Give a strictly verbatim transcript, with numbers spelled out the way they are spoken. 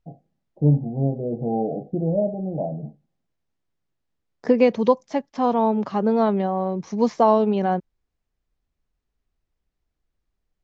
그런 부분에 대해서 어필을 해야 되는 거 아니야? 그게 도덕책처럼 가능하면 부부싸움이란